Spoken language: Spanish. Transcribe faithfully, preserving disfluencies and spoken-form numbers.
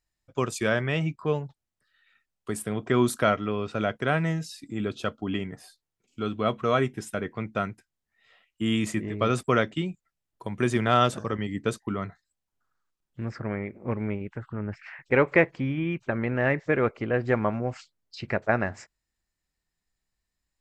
por Ciudad de México, pues tengo que buscar los alacranes y los chapulines. Los voy a probar y te estaré contando. Y si te Sí, pasas por aquí, cómprese unas ah, hormiguitas culonas. unas hormi- hormiguitas con unas. Creo que aquí también hay, pero aquí las llamamos chicatanas.